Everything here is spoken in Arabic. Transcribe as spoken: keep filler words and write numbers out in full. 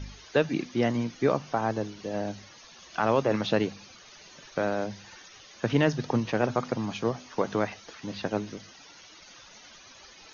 ده بي يعني بيقف على ال- على وضع المشاريع. ف... ففي ناس بتكون شغالة في أكتر من مشروع في وقت واحد، في ناس شغالة